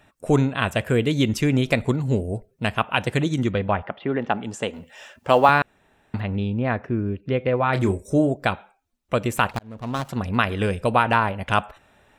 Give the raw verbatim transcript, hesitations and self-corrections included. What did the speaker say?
คุณอาจจะเคยได้ยินชื่อนี้กันคุ้นหูนะครับอาจจะเคยได้ยินอยู่บ่อยๆกับชื่อเรือนจำอินเสงเพราะว่าแห่งนี้เนี่ยคือเรียกได้ว่าอยู่คู่กับประวัติศาสตร์การเมืองพม่าสมัยใหม่เลยก็ว่าได้นะครับ